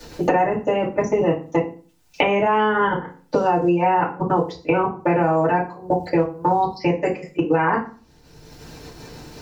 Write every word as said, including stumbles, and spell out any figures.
entrar a este presidente era todavía una opción, pero ahora como que uno siente que si va,